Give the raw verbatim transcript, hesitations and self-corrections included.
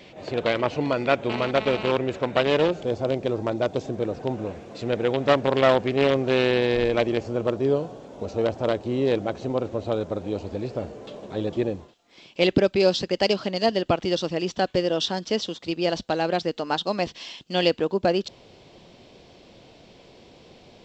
sino que además un mandato, un mandato de todos mis compañeros. Ustedes saben que los mandatos siempre los cumplo. Si me preguntan por la opinión de la dirección del partido, pues hoy va a estar aquí el máximo responsable del Partido Socialista. Ahí le tienen. El propio secretario general del Partido Socialista, Pedro Sánchez, suscribía las palabras de Tomás Gómez. No le preocupa, ha dicho.